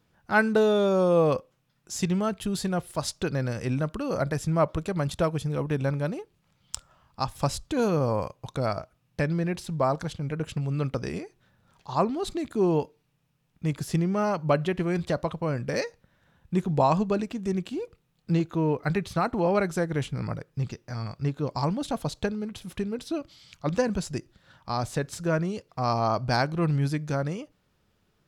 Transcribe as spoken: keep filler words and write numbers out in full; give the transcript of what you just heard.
And cinema చూసిన first నేను వెళ్ళినప్పుడు అంటే సినిమా అప్పటికే మంచి టాక్ వచ్చింది కాబట్టి వెళ్ళాను, కానీ ఆ ఫస్ట్ ఒక టెన్ మినిట్స్ బాలకృష్ణ ఇంట్రడక్షన్ ముందు ఉంటుంది. ఆల్మోస్ట్ నీకు నీకు సినిమా బడ్జెట్ ఇవ్వని చెప్పకపోయి ఉంటే నీకు బాహుబలికి దీనికి నీకు అంటే ఇట్స్ నాట్ ఓవర్ ఎగ్జాగరేషన్ అనమాట. నీకు నీకు ఆల్మోస్ట్ ఆ first ten minutes fifteen minutes అంతే అనిపిస్తుంది. ఆ సెట్స్ కానీ ఆ బ్యాక్గ్రౌండ్ మ్యూజిక్ కానీ